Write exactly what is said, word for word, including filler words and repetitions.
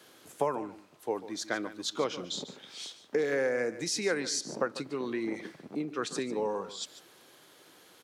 forum for these kind of discussions. Uh, this year is particularly interesting or